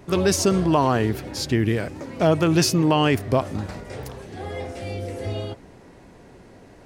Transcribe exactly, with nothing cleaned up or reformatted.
The Listen Live studio, uh, the Listen Live button.